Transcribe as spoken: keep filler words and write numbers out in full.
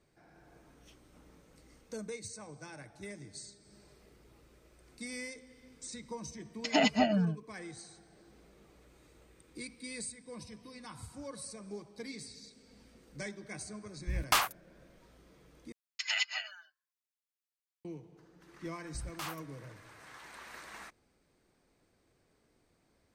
Também saudar aqueles que se constituem no futuro do país e que se constituem na força motriz da educação brasileira. Que, que hora estamos inaugurando?